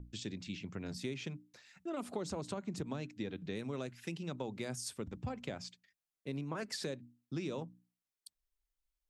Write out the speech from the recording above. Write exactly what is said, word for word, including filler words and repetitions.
interested in teaching pronunciation. And then, of course, I was talking to Mike the other day, and we're like thinking about guests for the podcast. And Mike said, Leo,